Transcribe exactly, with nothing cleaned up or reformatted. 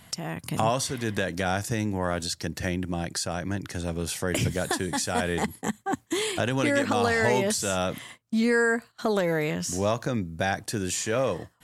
tech. And I also did that guy thing where I just contained my excitement because I was afraid if I got too excited, I didn't want You're to get hilarious. my hopes up. You're hilarious. Welcome back to the show.